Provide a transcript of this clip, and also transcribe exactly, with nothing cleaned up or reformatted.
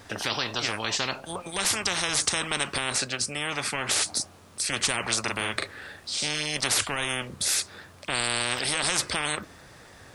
Philly does yeah. a voice in it. L- listen to his ten-minute passages near the first few chapters of the book. He describes uh, his pa-